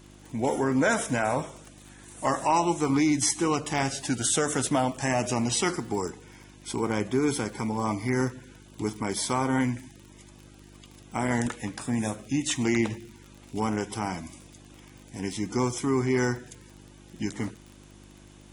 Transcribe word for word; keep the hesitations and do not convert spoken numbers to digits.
What we're left now are all of the leads still attached to the surface mount pads on the circuit board. So what I do is I come along here with my soldering iron and clean up each lead one at a time. And as you go through here, you can